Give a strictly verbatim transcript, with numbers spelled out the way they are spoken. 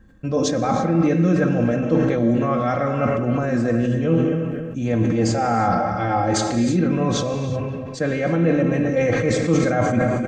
Se va aprendiendo desde el momento que uno agarra una pluma desde niño y empieza a, a escribir, ¿no? Son, se le llaman elementos, eh, gestos gráficos.